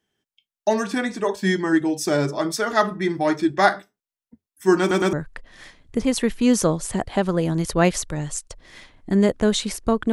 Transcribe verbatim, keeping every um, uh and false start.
On returning to Doctor Who, Marigold says, "I'm so happy to be invited back for another work," that his refusal sat heavily on his wife's breast, and that though she spoke no